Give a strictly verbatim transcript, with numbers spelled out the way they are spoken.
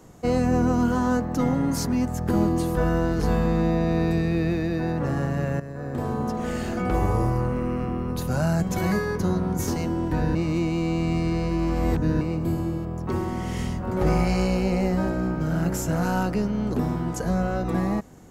Er hat uns mit Gott versöhnt und vertritt uns im Gebet. Wer mag sagen und Amen.